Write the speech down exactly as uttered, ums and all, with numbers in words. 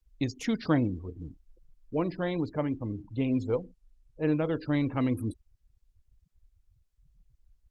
is two trains with me. One train was coming from Gainesville, and another train coming from